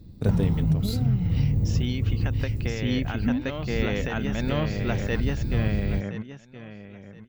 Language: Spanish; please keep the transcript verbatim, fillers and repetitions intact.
entretenimientos. Sí, fíjate que, sí, fíjate al menos que las series al menos que, las series que, las series que